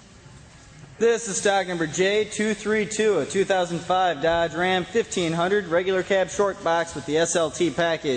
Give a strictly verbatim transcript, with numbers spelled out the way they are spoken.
This is stock number J two thirty-two, a two thousand five Dodge Ram fifteen hundred regular cab short box with the S L T package.